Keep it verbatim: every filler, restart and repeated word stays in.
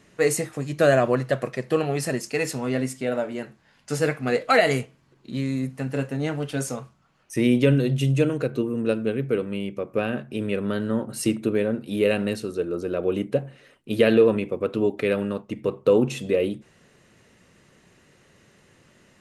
ese jueguito de la bolita porque tú lo movías a la izquierda y se movía a la izquierda bien. Entonces era como de, órale. Y te entretenía mucho eso. Sí, yo, no- yo, yo nunca tuve un BlackBerry, pero mi papá y mi hermano sí tuvieron y eran esos de los de la bolita. Y ya luego mi papá tuvo que era uno tipo touch de ahí